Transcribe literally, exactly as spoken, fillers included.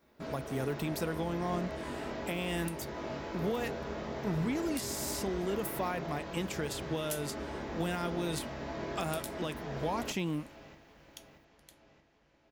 like the other teams that are going on. And what really solidified my interest was when I was uh, like watching